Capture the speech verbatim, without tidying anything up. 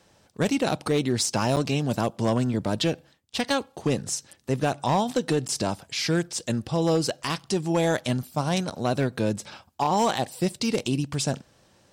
Ready to upgrade your style game without blowing your budget? Check out Quince. They've got all the good stuff, shirts and polos, activewear, and fine leather goods, all at fifty to eighty percent